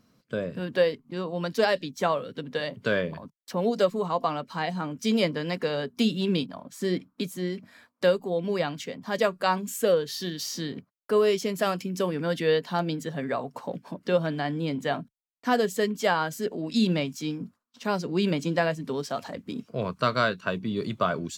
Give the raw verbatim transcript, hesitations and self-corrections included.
对对不对？就是我们最爱比较了，对不对？对，宠物的富豪榜的排行，今年的那个第一名哦，是一只德国牧羊犬，它叫冈瑟士士。各位线上的听众有没有觉得它名字很绕口，就很难念这样？它的身价是五亿美金。Charles， 五亿美金大概是多少台币？哦，大概台币有一百五十